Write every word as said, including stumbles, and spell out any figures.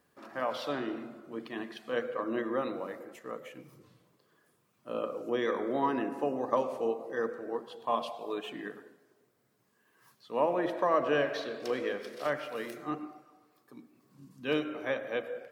how soon we can expect our new runway construction. Uh, we are one in four hopeful airports possible this year. So all these projects that we have actually un- do, have, have